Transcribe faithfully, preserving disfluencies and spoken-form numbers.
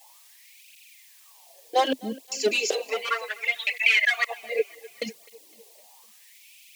Non l'ho visto, visto vedere una